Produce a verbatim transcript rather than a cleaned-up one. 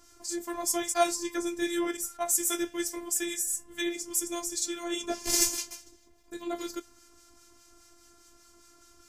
as informações, as dicas anteriores. Assista depois pra vocês verem se vocês não assistiram ainda. Segunda coisa que eu